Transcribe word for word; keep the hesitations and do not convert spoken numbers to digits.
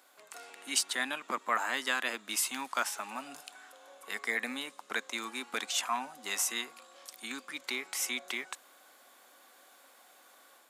इस चैनल पर पढ़ाए जा रहे विषयों का संबंध एकेडमिक प्रतियोगी परीक्षाओं जैसे यूपी टेट, सी टेट